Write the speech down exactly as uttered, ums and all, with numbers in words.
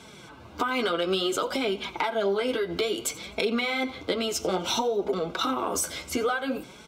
Final, that means, okay, at a later date. Amen. That means on hold, on pause. See, a lot of